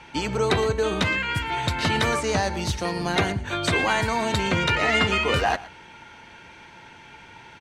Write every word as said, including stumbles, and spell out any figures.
Ibrogodo, she knows say I be strong man, so I no need any collateral.